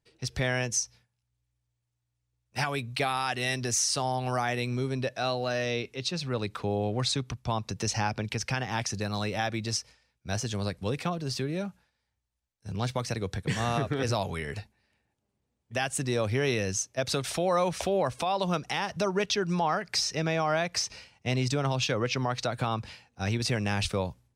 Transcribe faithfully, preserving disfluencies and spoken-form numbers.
his parents, how he got into songwriting, moving to L A. It's just really cool. We're super pumped that this happened because kind of accidentally, Abby just messaged and was like, will he come out to the studio? And Lunchbox had to go pick him up. It's all weird. That's the deal. Here he is. Episode four oh four. Follow him at the Richard Marx, M A R X, and he's doing a whole show, richard marx dot com. Uh, he was here in Nashville